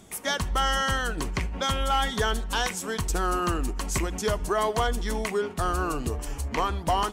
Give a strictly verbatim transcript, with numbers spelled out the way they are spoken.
Get burned. The lion has returned. Sweat your brow and you will earn. Man born